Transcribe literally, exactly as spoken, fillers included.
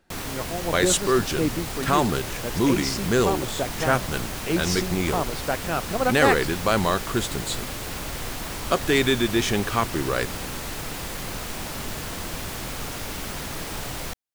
by Spurgeon, Talmage, Moody, Mills, Chapman, and McNeil. Narrated by Mark Christensen. Updated edition copyright